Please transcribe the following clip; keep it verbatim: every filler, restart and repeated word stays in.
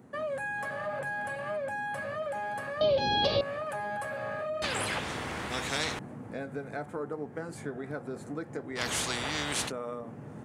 Okay. And then after our double bends here, we have this lick that we actually used. Uh,